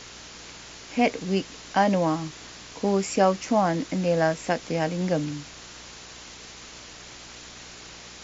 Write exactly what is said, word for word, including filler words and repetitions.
Hedwig Anwar, Koh Seow Chuan and Neila Sathyalingam.